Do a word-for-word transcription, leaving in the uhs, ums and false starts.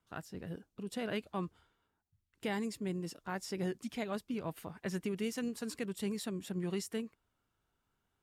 retssikkerhed. Og du taler ikke om gerningsmændenes retssikkerhed. De kan også blive offer. Altså, det er jo det, sådan, sådan skal du tænke som, som jurist, ikke?